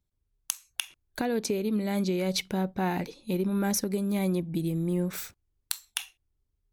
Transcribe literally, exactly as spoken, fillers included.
Kkaloti eri mu langi eya kipaapaali eri mu maaso g'ennyaanya ebbiri emmyufu.